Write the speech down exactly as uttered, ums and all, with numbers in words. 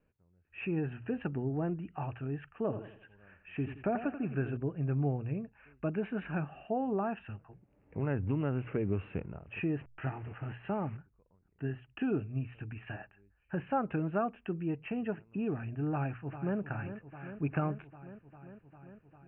She is visible when the altar is closed. She is perfectly visible in the morning, but this is her whole life cycle. Ona jest dumna ze swojego syna. She is proud of her son. This too needs to be said. Her son turns out to be a change of era in the life of mankind. We can't